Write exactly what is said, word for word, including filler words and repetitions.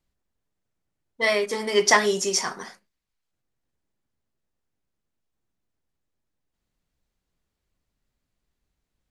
对，就是那个樟宜机场嘛。